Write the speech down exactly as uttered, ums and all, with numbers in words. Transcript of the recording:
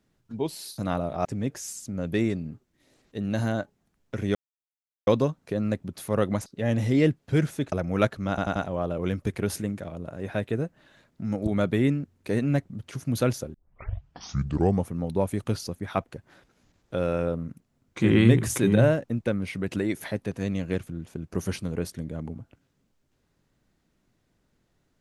بص، انا على على ميكس ما بين انها رياضه كانك بتتفرج مثلا، يعني هي البيرفكت على ملاكمه او على اولمبيك ريسلينج او على اي حاجه كده، م- وما بين كانك بتشوف مسلسل، في دراما في الموضوع، في قصه، في حبكه. أم، اوكي الميكس اوكي. ده انت مش بتلاقيه في حته تانية غير في ال في البروفيشنال ريسلينج عموما.